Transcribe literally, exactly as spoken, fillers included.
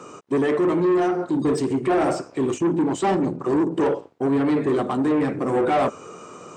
de la economía intensificadas en los últimos años, producto obviamente de la pandemia provocada